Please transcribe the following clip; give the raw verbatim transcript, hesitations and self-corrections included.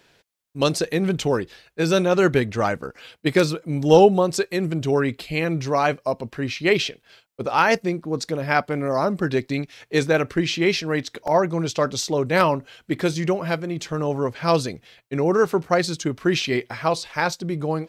Months of inventory is another big driver, because low months of inventory can drive up appreciation. But I think what's going to happen, or I'm predicting, is that appreciation rates are going to start to slow down because you don't have any turnover of housing. In order for prices to appreciate, a house has to be going